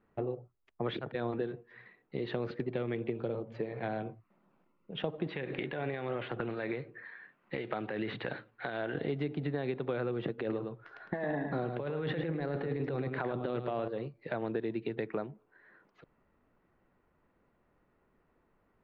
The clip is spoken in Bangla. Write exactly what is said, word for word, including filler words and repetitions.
ভালো। আমার সাথে আমাদের এই সংস্কৃতিটাও মেনটেন করা হচ্ছে, আর সবকিছু আর কি, এটা মানে আমার অসাধারণ লাগে এই পান্তা ইলিশটা। আর এই যে কিছুদিন আগে তো পয়লা বৈশাখ গেল, হ্যাঁ আর পয়লা বৈশাখের মেলাতে কিন্তু অনেক খাবার দাবার পাওয়া যায় আমাদের এদিকে দেখলাম।